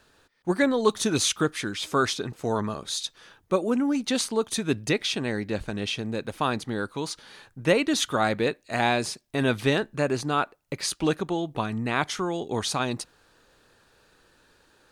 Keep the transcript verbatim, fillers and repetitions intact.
We're going to look to the scriptures first and foremost. But when we just look to the dictionary definition that defines miracles, they describe it as an event that is not explicable by natural or scientific.